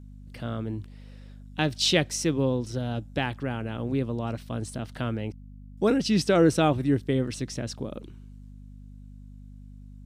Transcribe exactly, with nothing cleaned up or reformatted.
come. And I've checked Sybil's uh, background out, and we have a lot of fun stuff coming. Why don't you start us off with your favorite success quote?